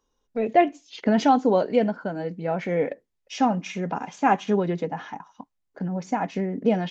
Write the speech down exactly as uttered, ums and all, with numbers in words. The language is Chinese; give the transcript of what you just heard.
对，但是可能上次我练的狠的比较是上肢吧，下肢我就觉得还好，可能我下肢练的